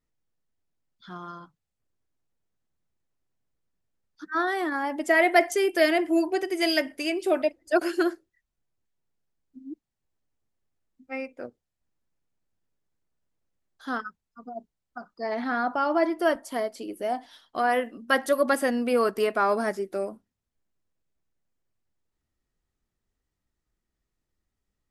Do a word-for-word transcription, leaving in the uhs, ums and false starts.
हाँ। हाँ यार, बेचारे बच्चे ही तो है ना, भूख भी तो इतनी जल लगती है इन छोटे बच्चों को। वही तो। हाँ, पाव- पक्का है। हाँ, पाव भाजी तो अच्छा है, चीज है। और बच्चों को पसंद भी होती है पाव भाजी तो।